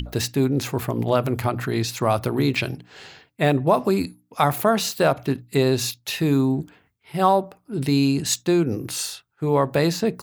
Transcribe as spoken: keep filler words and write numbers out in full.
The students were from eleven countries throughout the region. And what we, our first step is to help the students who are basically